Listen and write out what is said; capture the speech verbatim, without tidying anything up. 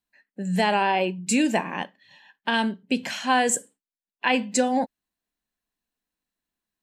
that I do that um, because I don't